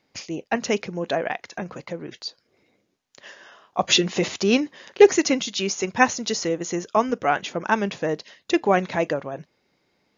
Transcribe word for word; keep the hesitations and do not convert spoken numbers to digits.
and take a more direct and quicker route. Option fifteen looks at introducing passenger services on the branch from Ammanford to Gwaun Cae Gyrwen.